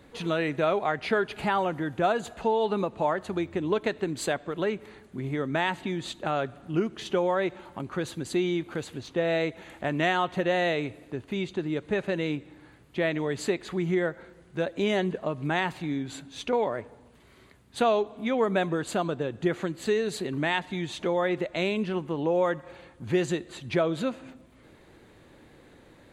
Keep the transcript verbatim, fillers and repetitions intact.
Fortunately, though, our church calendar does pull them apart so we can look at them separately. We hear Matthew's, uh, Luke's story on Christmas Eve, Christmas Day, and now today, the Feast of the Epiphany, January sixth, we hear the end of Matthew's story. So you'll remember some of the differences in Matthew's story. The angel of the Lord visits Joseph.